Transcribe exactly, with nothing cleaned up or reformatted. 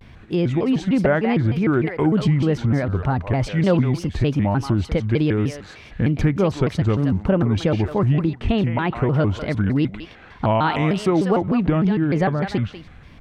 is what we used to do back then. If you're an O G listener of the podcast, you know we used to take Monsters tip videos and take girl sections of them and put them on the show before he became my co-host every week. Uh, and so what we've done here is I've actually